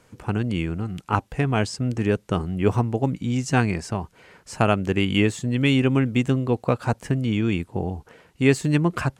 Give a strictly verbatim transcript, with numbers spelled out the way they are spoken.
하는 이유는 앞에 말씀드렸던 요한복음 이 장에서 사람들이 예수님의 이름을 믿은 것과 같은 이유이고 예수님은 갓